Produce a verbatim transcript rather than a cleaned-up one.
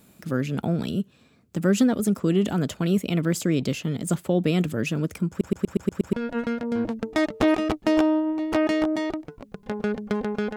version only. The version that was included on the twentieth anniversary edition is a full band version with complete...